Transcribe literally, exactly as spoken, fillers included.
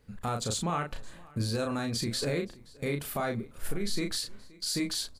At sa Smart, zero nine six eight, eight five three six, six